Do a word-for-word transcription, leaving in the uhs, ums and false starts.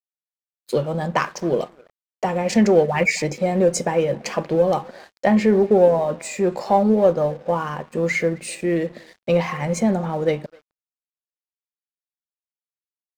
左右能打住了，大概甚至我玩十天六七百也差不多了。但是如果去康沃的话，就是去那个海岸线的话，我得